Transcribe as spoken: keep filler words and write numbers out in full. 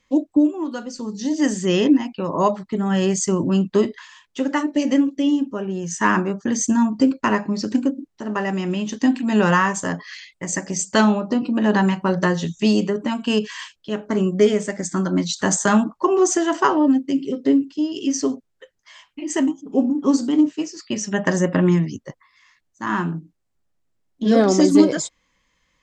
o cúmulo do absurdo de dizer, né, que óbvio que não é esse o, o intuito, de que eu estava perdendo tempo ali, sabe? Eu falei assim, não, eu tenho que parar com isso, eu tenho que trabalhar minha mente, eu tenho que melhorar essa, essa questão, eu tenho que melhorar minha qualidade de vida, eu tenho que, que aprender essa questão da meditação. Como você já falou, né, tem que- eu tenho que isso, perceber o- os benefícios que isso vai trazer para minha vida, sabe? E eu Não, preciso mas muito é,